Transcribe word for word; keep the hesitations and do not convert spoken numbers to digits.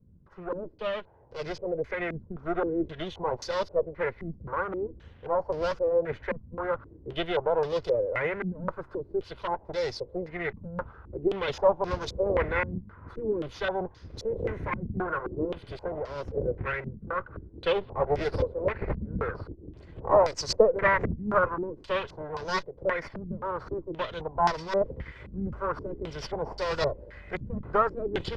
stuff. I just wanted to finish video introduce myself so I can try to feed money and also walk around this truck for you and give you a better look at it. I am in the office till six o'clock today, so please give me a call. Again, my cell phone number is four one nine, two one seven, two two five two, and I'm going to send you off in a brand new truck. So I'll give you a closer look at this. Alright, so starting it off, you have a remote start, so we're going to lock it twice, hit the little circle button in the bottom left. In the first seconds, it's going to start up. This truck does have your